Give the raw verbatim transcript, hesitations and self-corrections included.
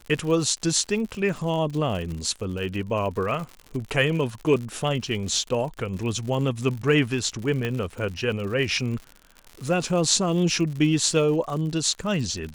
It was distinctly hard lines for Lady Barbara, who came of good fighting stock and was one of the bravest women of her generation, that her son should be so undisguised